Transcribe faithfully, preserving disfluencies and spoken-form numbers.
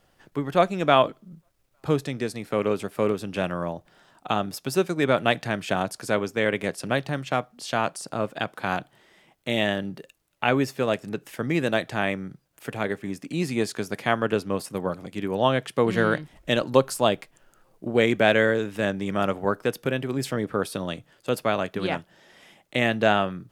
But we're talking about posting Disney photos or photos in general, um, specifically about nighttime shots, because I was there to get some nighttime shop shots of Epcot. And I always feel like, the, for me, the nighttime photography is the easiest because the camera does most of the work. Like, you do a long exposure, mm. and it looks like way better than the amount of work that's put into it, at least for me personally. So that's why I like doing yeah. them. And um,